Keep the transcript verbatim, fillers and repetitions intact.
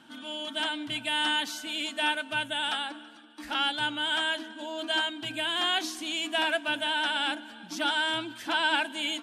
بودم بگشتی در بدر، کلمش بودم بگشتی در بدر، جمع کردی